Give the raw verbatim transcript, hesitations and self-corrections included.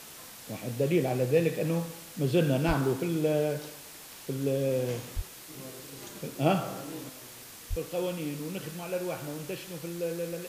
والدليل على ذلك أنه ما زلنا نعملوا في ال في ال ها في القوانين ونخدموا على رواحنا ونتشنوا في